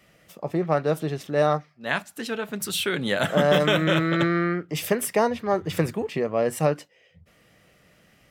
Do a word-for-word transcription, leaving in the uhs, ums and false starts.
Auf jeden Fall ein dörfliches Flair. Nervt's dich oder findest du es schön hier? Ähm, ich find's gar nicht mal, ich find's gut hier, weil es halt